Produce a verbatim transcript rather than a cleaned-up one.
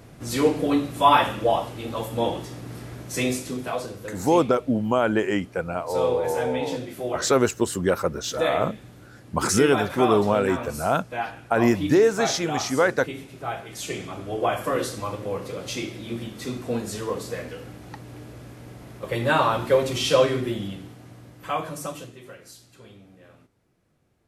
zero point five watt in off mode since two thousand thirteen. כבוד האומה לאיתנה. So as I mentioned before. עכשיו יש פה סוגיה חדשה. מחזרת את כבוד האומה לאיתנה, על ידי זה שהיא משיבה את ה... Okay, now I'm going to show you the power consumption difference between